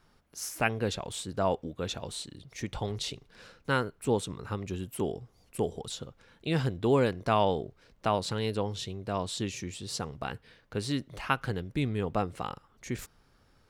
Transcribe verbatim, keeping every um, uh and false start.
三个小时到五个小时去通勤。那做什么？他们就是坐坐火车，因为很多人到到商业中心、到市区去上班，可是他可能并没有办法去